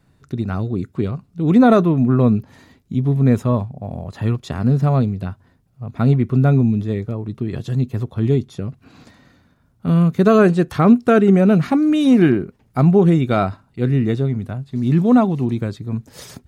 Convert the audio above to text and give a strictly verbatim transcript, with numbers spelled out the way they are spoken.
들이 나오고 있고요. 우리나라도 물론 이 부분에서 어, 자유롭지 않은 상황입니다. 어, 방위비 분담금 문제가 우리도 여전히 계속 걸려 있죠. 어, 게다가 이제 다음 달이면은 한미일 안보 회의가 열릴 예정입니다. 지금 일본하고도 우리가 지금